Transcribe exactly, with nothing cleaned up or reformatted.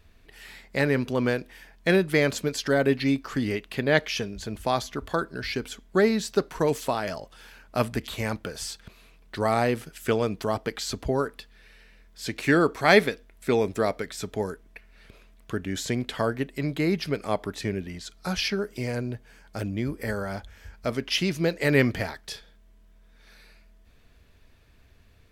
and implement an advancement strategy, create connections, and foster partnerships, raise the profile of the campus, drive philanthropic support, secure private philanthropic support, producing target engagement opportunities, usher in a new era of achievement and impact.